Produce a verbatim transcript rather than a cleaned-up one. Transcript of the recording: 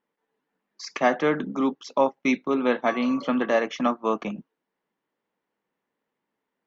Scattered groups of people were hurrying from the direction of working.